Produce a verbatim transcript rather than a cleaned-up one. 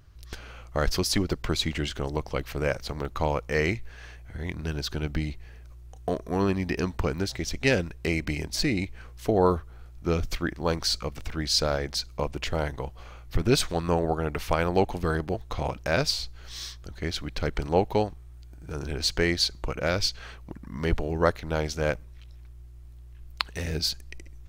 Alright, so let's see what the procedure is going to look like for that. So I'm going to call it A, alright, and then it's going to be, we only need to input, in this case again, A, B, and C for the three lengths of the three sides of the triangle. For this one though, we're going to define a local variable, call it S. Okay, so we type in local, then hit a space, put S. Maple will recognize that as